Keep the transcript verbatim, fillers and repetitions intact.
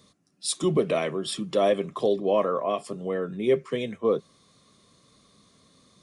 Scuba divers who dive in cold water often wear neoprene hoods.